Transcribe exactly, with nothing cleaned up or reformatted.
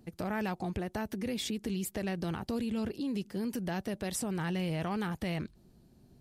electorale au completat greșit listele donatorilor, indicând date personale eronate.